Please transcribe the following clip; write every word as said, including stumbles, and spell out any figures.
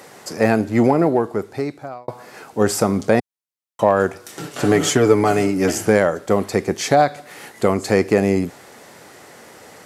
And you want to work with PayPal or some bank card to make sure the money is there. Don't take a check. Don't take any